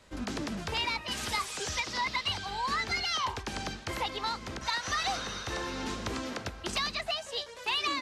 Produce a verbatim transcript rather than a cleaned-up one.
テラ天使が必殺技で大暴れ。ウサギも頑張る。美少女戦士セーラー